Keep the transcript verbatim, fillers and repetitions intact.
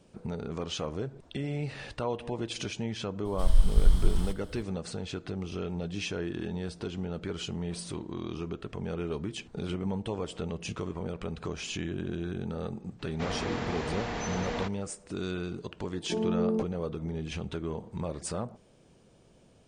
Warszawy i ta odpowiedź wcześniejsza była jakby negatywna w sensie tym, że na dzisiaj nie jesteśmy na pierwszym miejscu, żeby te pomiary robić, żeby montować ten odcinkowy pomiar prędkości na tej naszej drodze. Natomiast odpowiedź, która płynęła do gminy dziesiątego marca,